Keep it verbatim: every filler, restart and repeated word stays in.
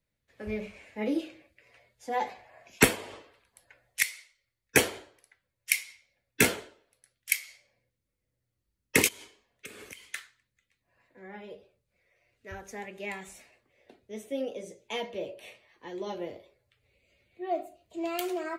Okay, ready, set. All right, now it's out of gas. This thing is epic. I love it. Ruth, can I knock